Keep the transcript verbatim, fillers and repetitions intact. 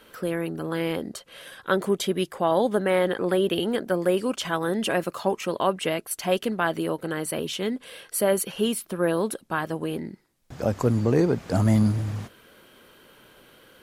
clearing the land. Uncle Tibby Quoll, the man leading the legal challenge over cultural objects taken by the organisation, says he's thrilled by the win. I couldn't believe it. I mean...